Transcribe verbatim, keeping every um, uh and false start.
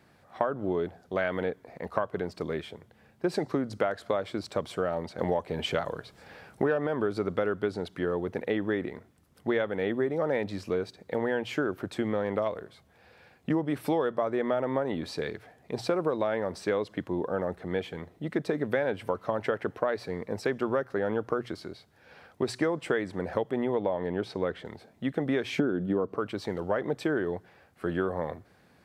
hardwood, laminate, and carpet installation. This includes backsplashes, tub surrounds, and walk-in showers. We are members of the Better Business Bureau with an A rating. We have an A rating on Angie's List, and we are insured for two million dollars. You will be floored by the amount of money you save. Instead of relying on salespeople who earn on commission, you could take advantage of our contractor pricing and save directly on your purchases. With skilled tradesmen helping you along in your selections, you can be assured you are purchasing the right material for your home.